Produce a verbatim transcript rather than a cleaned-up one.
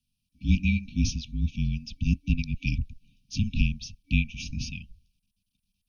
greatly increases warfarines' blood-thinning effect, sometimes dangerously so.